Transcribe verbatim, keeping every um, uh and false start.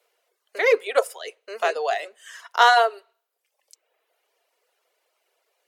Very beautifully, mm-hmm. by the way. Um,